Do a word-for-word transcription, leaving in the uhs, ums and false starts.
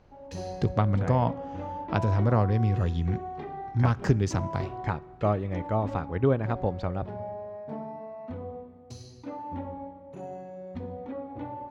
ถูกป่ะมันก็อาจจะทำให้เราได้มีรอยยิ้มมากขึ้นด้วยซ้ำไปครับก็ยังไงก็ฝากไว้ด้วยนะครับผมสำหรับ